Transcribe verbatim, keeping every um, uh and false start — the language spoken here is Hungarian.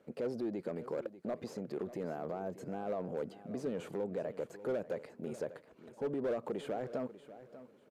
Kezdődik, amikor napi szintű rutinná vált nálam, hogy bizonyos vloggereket követek, nézek. Hobbiból akkor is vágtam,